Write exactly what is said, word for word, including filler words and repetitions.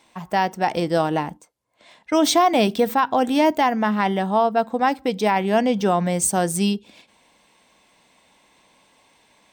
وحدت و عدالت. روشنه که فعالیت در محله ها و کمک به جریان جامعه سازی